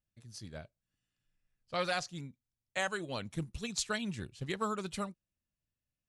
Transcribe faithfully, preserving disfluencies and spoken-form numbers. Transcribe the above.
I can see that. So I was asking everyone, complete strangers, have you ever heard of the term